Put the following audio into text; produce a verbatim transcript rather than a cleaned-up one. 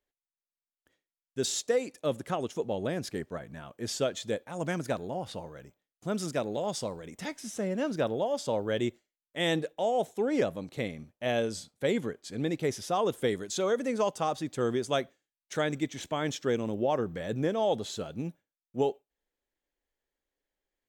The state of the college football landscape right now is such that Alabama's got a loss already. Clemson's got a loss already. Texas A and M's got a loss already. And all three of them came as favorites, in many cases solid favorites. So everything's all topsy-turvy. It's like trying to get your spine straight on a waterbed. And then all of a sudden, well,